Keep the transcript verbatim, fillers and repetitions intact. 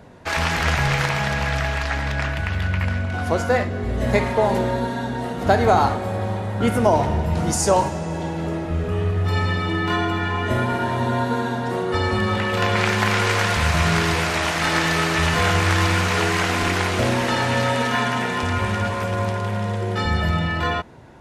そして結婚、ふたりはいつも一緒。